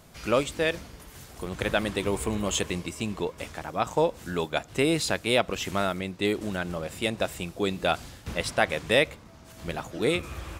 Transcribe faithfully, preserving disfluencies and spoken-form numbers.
Cloyster, concretamente creo que fueron unos setenta y cinco escarabajos. Los gasté, saqué aproximadamente unas novecientos cincuenta Stacked Deck. Me la jugué.